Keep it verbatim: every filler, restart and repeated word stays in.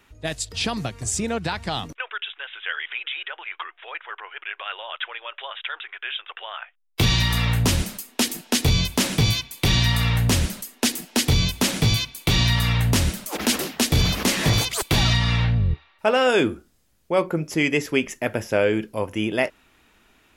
That's chumba casino dot com. No purchase necessary. V G W Group. Void where prohibited by law. twenty-one plus. Terms and conditions apply. Hello. Welcome to this week's episode of the Let